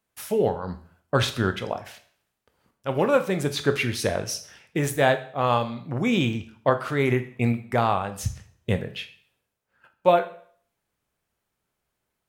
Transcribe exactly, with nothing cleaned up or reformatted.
form our spiritual life. Now, one of the things that Scripture says is that um, we are created in God's image. But